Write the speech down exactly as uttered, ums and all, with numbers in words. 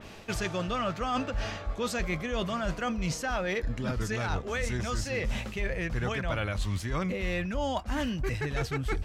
con Donald Trump, cosa que creo Donald Trump ni sabe. Claro, o sea, claro. Güey, sí, no sí, sé. Sí. Que, eh, ¿Pero bueno, que para la Asunción? Eh, no, antes de la Asunción.